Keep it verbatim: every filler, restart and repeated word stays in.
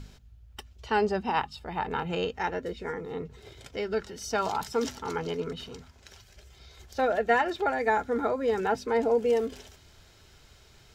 tons of hats for Hat Not Hate out of this yarn, and they looked so awesome on my knitting machine. So that is what I got from Hobium. That's my Hobium